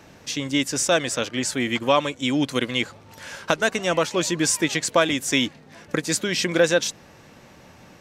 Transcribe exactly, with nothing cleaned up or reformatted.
Индейцы сами сожгли свои вигвамы и утварь в них. Однако не обошлось и без стычек с полицией. Протестующим грозят